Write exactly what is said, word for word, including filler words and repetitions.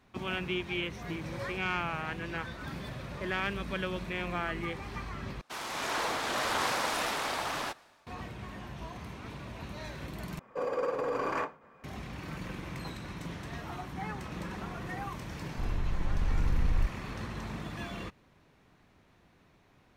po ng D P S D kasi nga ano na, kailangan mapalawag na yung kalye.